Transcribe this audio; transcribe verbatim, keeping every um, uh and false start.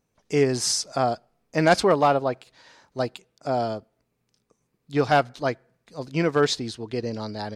is, uh, and that's where a lot of like, like uh, you'll have like universities will get in on that